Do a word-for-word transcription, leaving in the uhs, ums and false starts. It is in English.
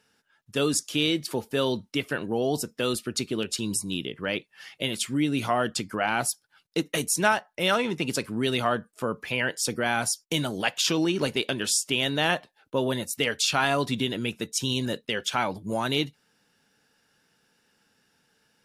those kids fulfilled different roles that those particular teams needed, right? And it's really hard to grasp. It, it's not, I don't even think it's like really hard for parents to grasp intellectually, like they understand that. But when it's their child who didn't make the team that their child wanted,